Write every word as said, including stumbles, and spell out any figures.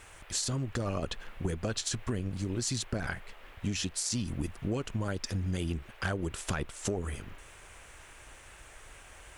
If some god were but to bring Ulysses back, you should see with what might and main I would fight for him.